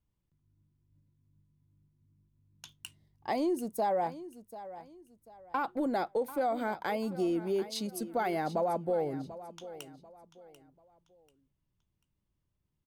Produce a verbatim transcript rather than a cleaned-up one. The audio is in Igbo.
Anyị zụtara akpụ na ofe ọha anyị ga-eri echi tupu anyị agbawa bọọlụ.